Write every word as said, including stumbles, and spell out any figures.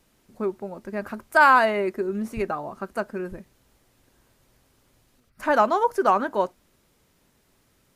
거의 못 본 것 같아. 그냥 각자의 그 음식에 나와. 각자 그릇에. 잘 나눠 먹지도 않을 것 같아.